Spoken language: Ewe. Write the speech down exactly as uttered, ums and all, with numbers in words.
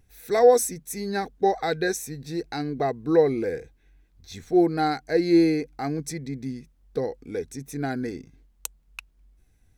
Flawɔsiti nyakpɔ aɖe si dzi aŋgba blɔ le dziƒo na eye aŋutiɖiɖi tɔ le titina nɛ.